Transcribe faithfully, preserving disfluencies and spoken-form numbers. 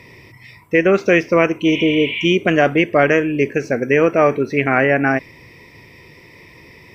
तो दोस्तों इस तो बाद की की पंजाबी पढ़ लिख सकते हो, तो तुसी हाँ या ना